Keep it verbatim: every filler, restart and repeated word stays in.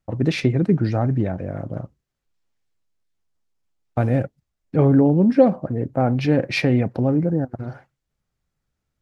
Bir de şehir de güzel bir yer yani. Hani öyle olunca hani bence şey yapılabilir yani.